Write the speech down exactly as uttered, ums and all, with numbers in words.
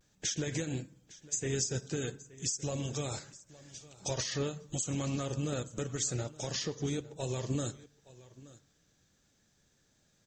эшләгән сәясәте исламга каршы, мусульманнарны бер-берсенә каршы куеп, аларны